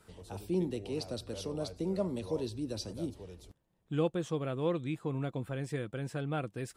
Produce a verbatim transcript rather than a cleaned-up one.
a fin de que estas personas tengan mejores vidas allí. López Obrador dijo en una conferencia de prensa el martes